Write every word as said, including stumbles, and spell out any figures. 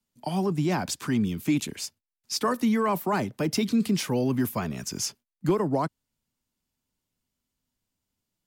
all of the app's premium features. Start the year off right by taking control of your finances. Go to Rocket